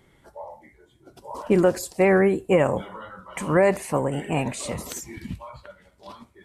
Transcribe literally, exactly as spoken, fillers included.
He looks very ill, dreadfully anxious.